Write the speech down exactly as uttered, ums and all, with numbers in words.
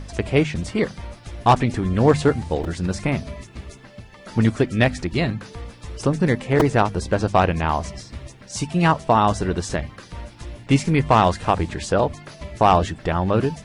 specifications here, opting to ignore certain folders in the scan. When you click Next again, SlimCleaner carries out the specified analysis, seeking out files that are the same. These can be files copied yourself, files you've downloaded,